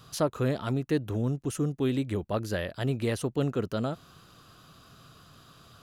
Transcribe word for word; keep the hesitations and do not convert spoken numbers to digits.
आसा खंय आमी तें धुवन पुसून पयलीं घेवपाक जाय आनी गॅस ओपन करतना